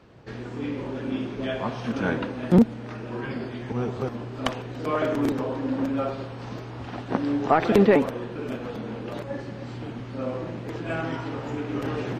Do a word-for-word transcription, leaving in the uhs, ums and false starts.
Oxygen. Hmm? What, what? Oxygen tank.